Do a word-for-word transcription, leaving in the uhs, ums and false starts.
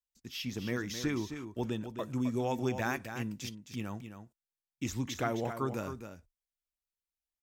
that she's a Mary, she's a Mary Sue. Sue. Well, then, well, then do we go all the way back, back and just, you know, you know, is Luke Skywalker, Skywalker the, the